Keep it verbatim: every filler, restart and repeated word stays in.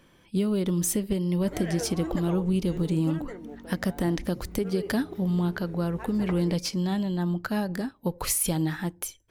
Yoweri Museveni niwe ategekire kumara obwire buringwa. Akatandika kutegeka omu mwaka gwa rukumi rwenda kinaana na mukaaga okuhisa na hati.